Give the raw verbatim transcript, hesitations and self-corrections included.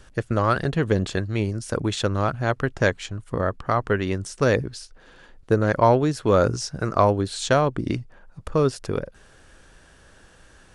If non-intervention means that we shall not have protection for our property in slaves, then I always was, and always shall be, opposed to it.